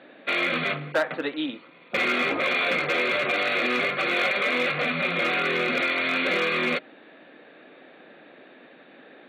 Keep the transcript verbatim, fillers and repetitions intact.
back to the E.